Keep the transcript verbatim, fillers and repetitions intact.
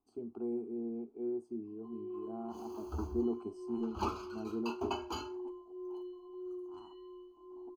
siempre eh, he decidido mi vida a partir de lo que sirve, más de lo que